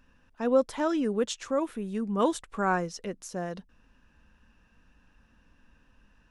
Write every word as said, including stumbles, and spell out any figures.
"I will tell you which trophy you most prize," it said.